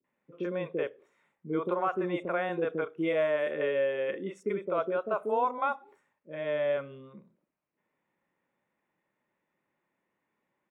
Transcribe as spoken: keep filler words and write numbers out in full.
Semplicemente ve lo trovate nei trend per chi è eh, iscritto alla piattaforma. Ehm,